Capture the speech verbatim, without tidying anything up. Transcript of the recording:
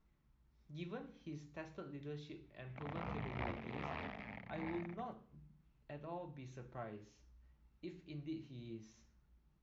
given his tested leadership and proven capabilities I would not at all be surprised if indeed he is